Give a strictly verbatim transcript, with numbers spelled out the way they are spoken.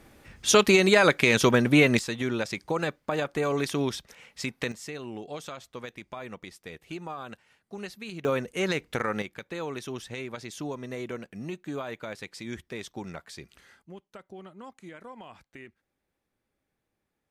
Sotien jälkeen Suomen viennissä jylläsi konepajateollisuus, sitten selluosasto veti painopisteet himaan, kunnes vihdoin elektroniikkateollisuus heivasi Suomineidon nykyaikaiseksi yhteiskunnaksi. Mutta kun Nokia romahti,